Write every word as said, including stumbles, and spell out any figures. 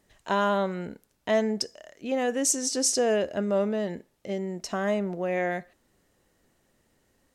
Um, and, you know, this is just a, a moment in time where